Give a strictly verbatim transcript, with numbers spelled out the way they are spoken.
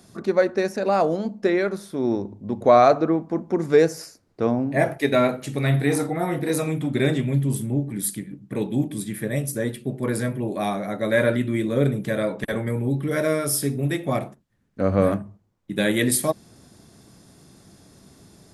porque vai ter, sei lá, um terço do quadro por, por vez. Então, É, porque dá, tipo, na empresa, como é uma empresa muito grande, muitos núcleos, que, produtos diferentes, daí, tipo, por exemplo, a, a galera ali do e-learning, que era, que era o meu núcleo, era segunda e quarta, né? aham. E daí eles